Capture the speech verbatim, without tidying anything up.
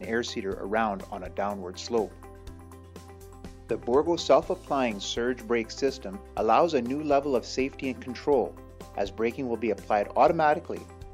air seeder around on a downward slope. The Bourgault self-applying surge brake system allows a new level of safety and control, as braking will be applied automatically